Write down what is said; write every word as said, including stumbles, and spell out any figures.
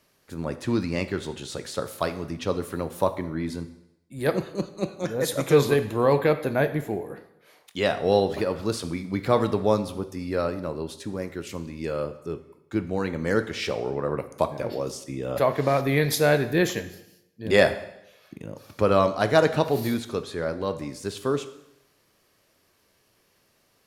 And like two of the anchors will just like start fighting with each other for no fucking reason. Yep. That's because they broke up the night before. Yeah. Well, yeah, listen, we, we covered the ones with the, uh, you know, those two anchors from the uh, the Good Morning America show or whatever the fuck that was. The uh, Talk about the Inside Edition. You know. Yeah. You know, but um, I got a couple news clips here. I love these. This first